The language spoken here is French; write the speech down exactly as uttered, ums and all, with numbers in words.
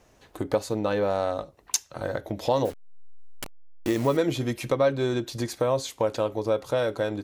que personne n'arrive à, à, à comprendre. Et moi-même, j'ai vécu pas mal de, de petites expériences, je pourrais te les raconter après, quand même, des